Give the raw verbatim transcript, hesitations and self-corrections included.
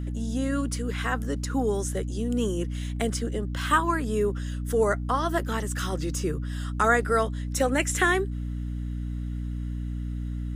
you to have the tools that you need and to empower you for all that God has called you to. All right, girl, till next time.